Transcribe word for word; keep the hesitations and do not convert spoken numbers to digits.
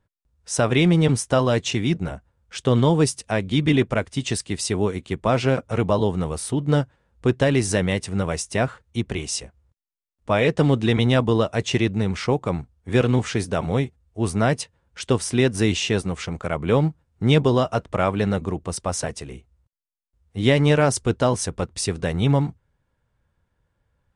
Со временем стало очевидно, что новость о гибели практически всего экипажа рыболовного судна пытались замять в новостях и прессе. Поэтому для меня было очередным шоком, вернувшись домой, узнать, что вслед за исчезнувшим кораблем не была отправлена группа спасателей. Я не раз пытался под псевдонимом